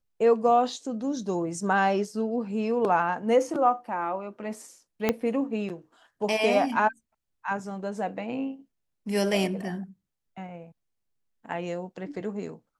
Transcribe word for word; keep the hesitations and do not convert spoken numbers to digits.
Eu gosto dos dois, mas o Rio lá, nesse local, eu pre- prefiro o Rio, porque É as, as ondas é bem, bem grande. violenta. É, aí eu prefiro o Rio.